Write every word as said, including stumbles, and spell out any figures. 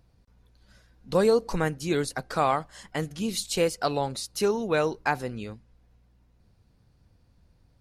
Doyle commandeers a car and gives chase along Stillwell Avenue.